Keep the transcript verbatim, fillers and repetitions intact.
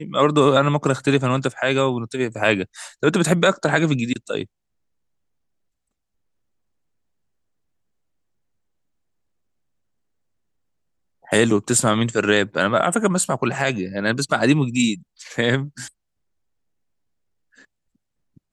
برضه انا ممكن اختلف انا وانت في حاجه ونتفق في حاجه. طب انت بتحب إيه اكتر حاجه في الجديد طيب؟ حلو. بتسمع مين في الراب؟ انا على فكره بسمع كل حاجه يعني، انا بسمع قديم وجديد فاهم.